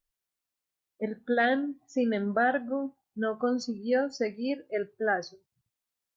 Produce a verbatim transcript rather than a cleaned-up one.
El plan, sin embargo, no consiguió seguir el plazo.